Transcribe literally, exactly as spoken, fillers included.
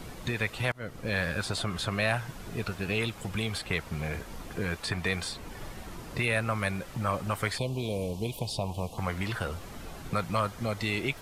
det der kan, øh, altså som, som er et reelt problemskabende øh, tendens, det er, når man, når, når for eksempel øh, velfærdssamfundet kommer i vildhed. Når, når, når det ikke